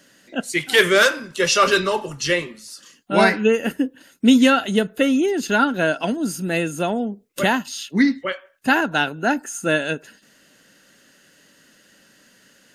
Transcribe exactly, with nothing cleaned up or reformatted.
C'est Kevin qui a changé de nom pour James. Ouais. Euh, mais il a, il a payé genre euh, onze maisons cash. Oui. Ouais. Tabarnak, c'est...